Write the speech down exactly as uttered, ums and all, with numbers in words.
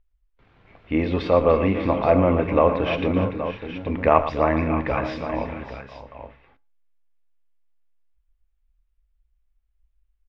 Jesus aber rief noch einmal mit lauter Stimme und gab seinen Geist auf.